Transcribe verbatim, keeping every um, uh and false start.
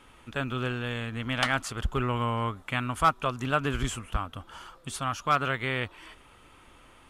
Contento delle, dei miei ragazzi per quello che hanno fatto al di là del risultato. Ho visto una squadra che